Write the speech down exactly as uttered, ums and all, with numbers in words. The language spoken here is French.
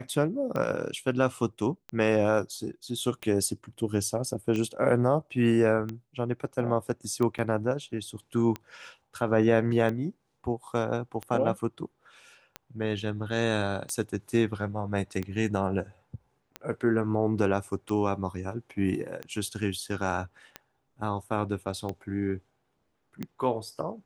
Actuellement, euh, je fais de la photo, mais euh, c'est c'est sûr que c'est plutôt récent. Ça fait juste un an, puis euh, j'en ai pas tellement fait ici au Canada. J'ai surtout travaillé à Miami pour, euh, pour faire de la Ouais. photo. Mais j'aimerais euh, cet été vraiment m'intégrer dans le, un peu le monde de la photo à Montréal, puis euh, juste réussir à, à en faire de façon plus, plus constante.